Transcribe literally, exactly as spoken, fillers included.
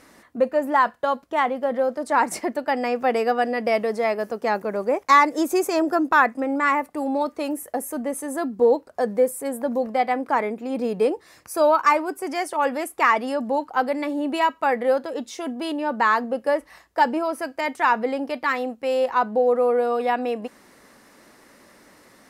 Because laptop carry कर रहे हो तो चार्जर तो करना ही पड़ेगा, वरना डेड हो जाएगा तो क्या करोगे। एंड इसी सेम कंपार्टमेंट में I have to more things. So this is a book, this is the book that I am currently reading. So I would suggest always carry a book. अगर नहीं भी आप पढ़ रहे हो तो it should be in your bag, because कभी हो सकता है ट्रैवलिंग के टाइम पे आप बोर हो रहे हो या मे बी